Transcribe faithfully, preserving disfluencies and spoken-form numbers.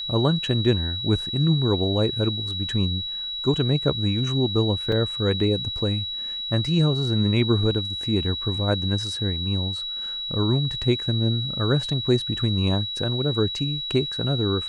A lunch and dinner, with innumerable light edibles between, go to make up the usual bill of fare for a day at the play, and tea houses in the neighborhood of the theater provide the necessary meals, a room to take them in, a resting place between the acts, and whatever tea, cakes, and other refreshments